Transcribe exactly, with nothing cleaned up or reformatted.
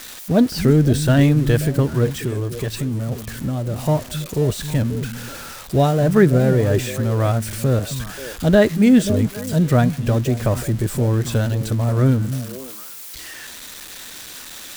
went through the same difficult ritual of getting milk neither hot or skimmed, while every variation arrived first, and ate muesli and drank dodgy coffee before returning to my room.